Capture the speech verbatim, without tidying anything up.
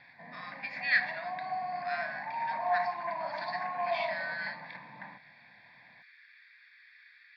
Uh, basically, I've flown to uh, different parts of the world, such as Malaysia,